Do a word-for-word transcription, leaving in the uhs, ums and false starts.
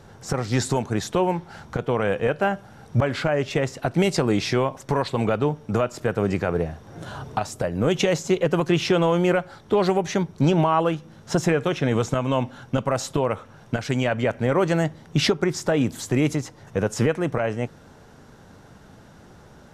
с Рождеством Христовым, которое эта большая часть отметила еще в прошлом году, двадцать пятого декабря. Остальной части этого крещенного мира тоже, в общем, немалой, сосредоточенной в основном на просторах нашей необъятной Родины, еще предстоит встретить этот светлый праздник.